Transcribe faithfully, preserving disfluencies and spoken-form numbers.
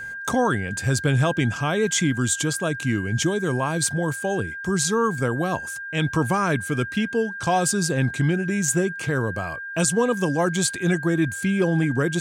Corient has been helping high achievers just like you enjoy their lives more fully, preserve their wealth, and provide for the people, causes, and communities they care about. As one of the largest integrated fee-only registered